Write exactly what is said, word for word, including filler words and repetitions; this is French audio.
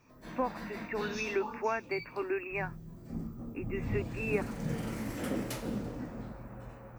porte sur lui le poids d'être le lien et de se dire